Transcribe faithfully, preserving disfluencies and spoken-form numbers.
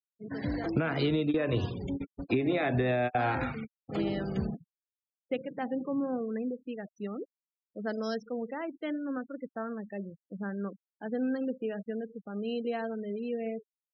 Nah, ini dia nih. Ini ada eh, sé que te hacen como una investigación. O sea, no es como que, ay, ten nomás porque estaba en la calle. O sea, no. Hacen una investigación de tu familia, dónde vives,